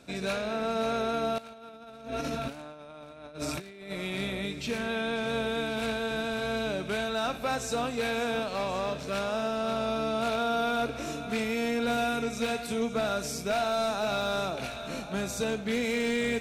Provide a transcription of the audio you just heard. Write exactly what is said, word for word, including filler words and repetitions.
نزدیک به نفسای آخر میلرزه تو بستر مثل بی